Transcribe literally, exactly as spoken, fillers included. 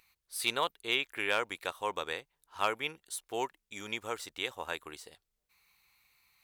চীনত এই ক্ৰীড়াৰ বিকাশৰ বাবে হাৰবিন স্প'ৰ্ট ইউনিভাৰ্চিটিয়ে সহায় কৰিছে।